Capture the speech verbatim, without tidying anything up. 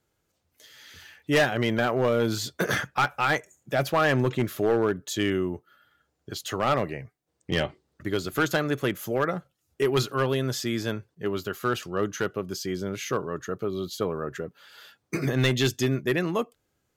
Yeah, I mean, that was I, I. That's why I'm looking forward to this Toronto game. Yeah, because the first time they played Florida, it was early in the season. It was their first road trip of the season. It was a short road trip. It was still a road trip, and they just didn't. They didn't look